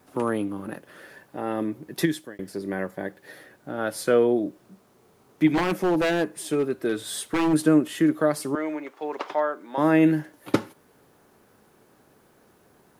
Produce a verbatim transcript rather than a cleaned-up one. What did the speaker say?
spring on it. Um, two springs, as a matter of fact. Uh, so be mindful of that so that the springs don't shoot across the room when you pull it apart. Mine